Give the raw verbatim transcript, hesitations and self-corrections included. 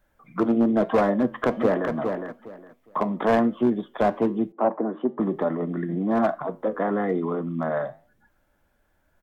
ግንኙነቱ አይነት ከፍ ያለ ነው comprehensive strategic partnership ይሉታል በእንግሊዝኛ አጠቃላይ ወይም